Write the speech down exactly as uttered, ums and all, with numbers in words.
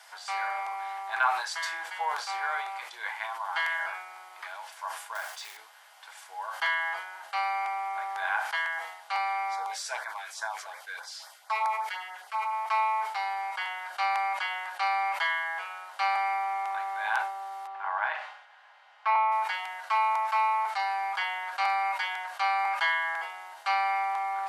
zero. And on this two four zero, you can do a hammer on here, you know, from fret two to four, like that. So the second line sounds like this. Like that. All right.